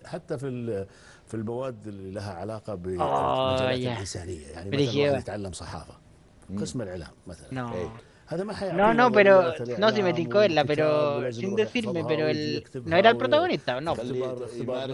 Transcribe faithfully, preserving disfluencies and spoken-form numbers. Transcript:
حتى في في المواد اللي لها علاقه بالمجالات الانسانيه، يعني مثلا يتعلم صحافه قسم الاعلام مثلا. No. No, no, pero no se me ticó ella, pero sin decirme, pero él no era el protagonista, ¿o no?